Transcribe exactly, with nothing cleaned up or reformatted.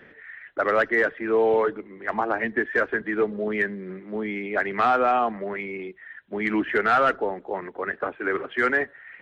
la verdad que ha sido, además la gente se ha sentido muy en, muy animada, muy muy ilusionada con, con, con estas celebraciones.